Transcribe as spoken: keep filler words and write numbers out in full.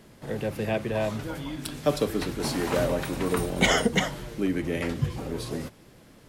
We're definitely happy to have him. How tough is it to see a guy like Roberto Luongo leave a game, obviously?